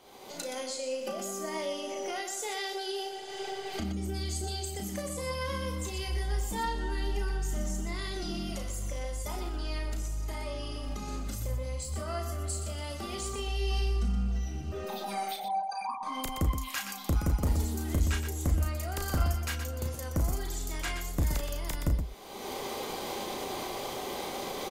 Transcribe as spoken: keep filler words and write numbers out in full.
Даже без своих касаний ты знаешь мне, что сказать, и голоса в моем сознании рассказали мне свои. Представляешь, что замышляешь ты. Хочешь, можешь лететь в самолет, меня забудешь на расстоянии.